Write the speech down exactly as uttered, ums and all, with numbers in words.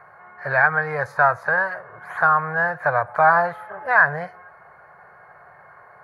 العملية السادسة، الثامنة، ثلاثة عشر، يعني